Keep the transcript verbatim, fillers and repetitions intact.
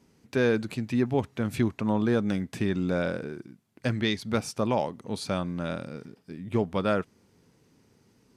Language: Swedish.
Du kan inte ge bort en fjorton noll-ledning till eh, N B A:s bästa lag och sen eh, jobba där.